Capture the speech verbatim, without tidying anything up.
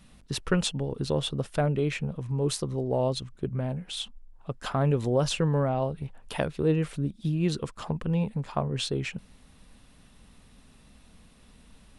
This principle is also the foundation of most of the laws of good manners, a kind of lesser morality calculated for the ease of company and conversation.